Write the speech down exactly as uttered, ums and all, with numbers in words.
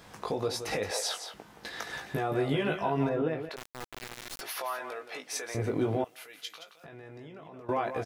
call this tests. Now the unit on their left is to find the repeat settings that we want for each clip, and then the unit on the right is